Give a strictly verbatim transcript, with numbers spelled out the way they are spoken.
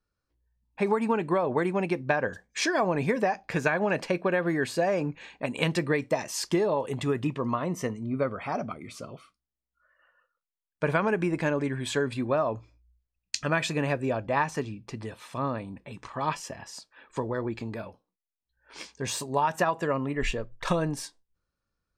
Hey, where do you want to grow? Where do you want to get better? Sure, I want to hear that because I want to take whatever you're saying and integrate that skill into a deeper mindset than you've ever had about yourself. But if I'm going to be the kind of leader who serves you well, I'm actually going to have the audacity to define a process for where we can go. There's lots out there on leadership, tons.